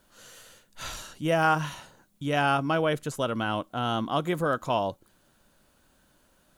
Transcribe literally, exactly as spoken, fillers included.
Yeah, yeah, my wife just let him out. Um, I'll give her a call.